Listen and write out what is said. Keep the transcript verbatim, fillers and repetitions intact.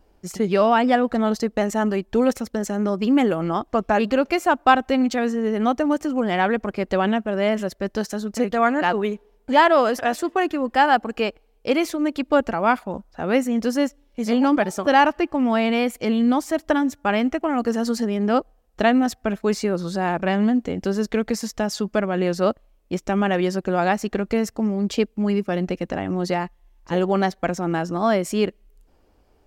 Si yo hay algo que no lo estoy pensando y tú lo estás pensando, dímelo, ¿no? Total. Y creo que esa parte muchas veces dice, no te muestres vulnerable porque te van a perder el respeto, estás súper equivocada. Te van a subir. Claro, estás súper equivocada porque eres un equipo de trabajo, ¿sabes? Y entonces, y el no mostrarte como eres, el no ser transparente con lo que está sucediendo, trae más perjuicios, o sea, realmente. Entonces creo que eso está súper valioso y está maravilloso que lo hagas y creo que es como un chip muy diferente que traemos ya algunas personas, ¿no? De decir,